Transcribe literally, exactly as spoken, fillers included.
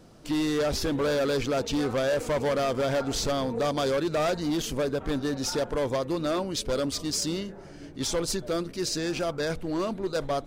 que a Assembleia Legislativa é favorável à redução da maioridade, isso vai depender de ser aprovado ou não, esperamos que sim, e solicitando que seja aberto um amplo debate